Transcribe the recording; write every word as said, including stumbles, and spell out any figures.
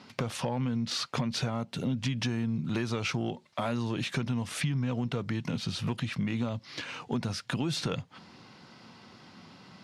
Performance, Konzert, D J, Lasershow. Also ich könnte noch viel mehr runterbeten. Es ist wirklich mega. Und das Größte,